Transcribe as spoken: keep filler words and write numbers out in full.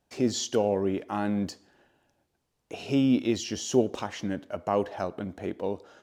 his story, and he is just so passionate about helping people.